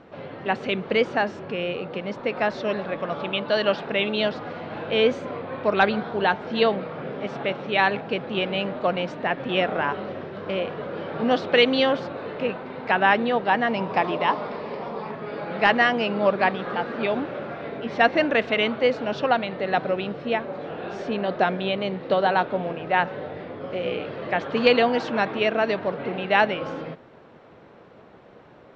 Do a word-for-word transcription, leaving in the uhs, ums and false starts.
Las empresas, que, que en este caso el reconocimiento de los premios es por la vinculación especial que tienen con esta tierra. Eh, unos premios que cada año ganan en calidad, ganan en organización y se hacen referentes no solamente en la provincia, sino también en toda la comunidad. Eh, Castilla y León es una tierra de oportunidades.